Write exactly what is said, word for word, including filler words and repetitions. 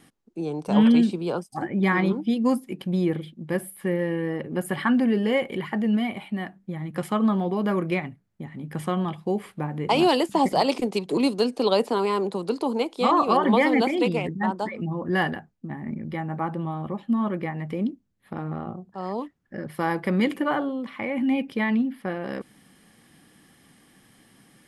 يعني ت- او امم تعيشي بيه قصدي. يعني امم. في جزء كبير، بس بس الحمد لله إلى حد ما احنا يعني كسرنا الموضوع ده ورجعنا، يعني كسرنا الخوف بعد ما. ايوه لسه هسألك، انتي بتقولي فضلت لغاية ثانوية عامة، انتوا فضلتوا هناك يعني اه اه ولا معظم رجعنا الناس تاني، رجعت رجعنا بعدها؟ ما هو لا لا يعني رجعنا بعد ما رحنا، رجعنا تاني. ف اه. فكملت بقى الحياة هناك يعني. ف